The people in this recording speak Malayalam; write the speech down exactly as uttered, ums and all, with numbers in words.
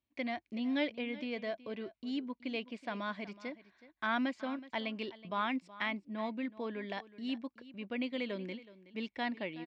ത്തിന് നിങ്ങൾ എഴുതിയത് ഒരു ഇ ബുക്കിലേക്ക് സമാഹരിച്ച് ആമസോൺ അല്ലെങ്കിൽ ബാൺസ് ആൻഡ് നോബിൾ പോലുള്ള ഇ ബുക്ക് വിപണികളിലൊന്നിൽ വിൽക്കാൻ കഴിയും.